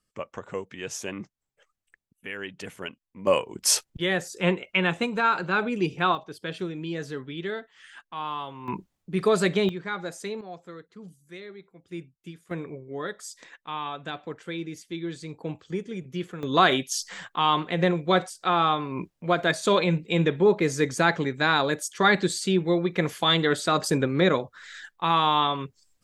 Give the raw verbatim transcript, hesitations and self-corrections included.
but Procopius in very different modes. Yes, and and I think that that really helped, especially me as a reader, um, because again, you have the same author, two very complete different works uh, that portray these figures in completely different lights. Um, and then what um, what I saw in in the book is exactly that. Let's try to see where we can find ourselves in the middle. Um,